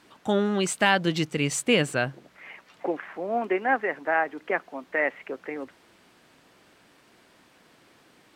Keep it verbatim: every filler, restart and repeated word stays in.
com um estado de tristeza? Confundem. Na verdade, o que acontece que eu tenho